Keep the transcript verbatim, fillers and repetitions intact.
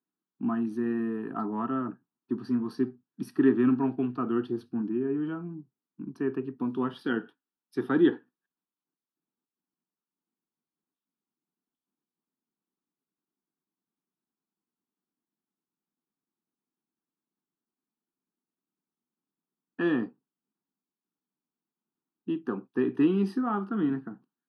Mas, é agora, tipo assim, você escrevendo para um computador te responder, aí eu já não não sei até que ponto eu acho certo. Você faria? É, então, tem tem esse lado também, né, cara.